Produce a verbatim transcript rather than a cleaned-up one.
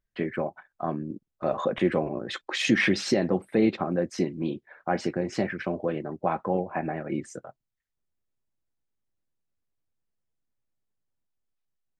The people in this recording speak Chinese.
这种嗯呃和这种叙事线都非常的紧密，而且跟现实生活也能挂钩，还蛮有意思的。